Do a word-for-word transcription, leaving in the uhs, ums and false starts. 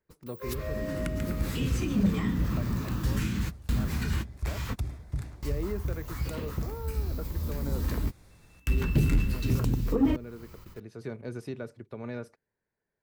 lo que yo y ahí está registrado todas las criptomonedas de capitalización, es decir, las criptomonedas